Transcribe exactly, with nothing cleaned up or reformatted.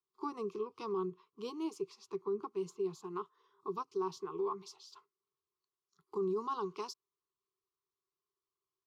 kuitenkin lukemaan Genesiksestä, kuinka vesi ja sana ovat läsnä luomisessa. Kun Jumalan käs